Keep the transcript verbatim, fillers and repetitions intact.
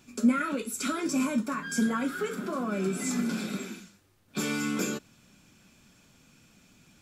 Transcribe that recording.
Now it's time to head back to Life with Boys.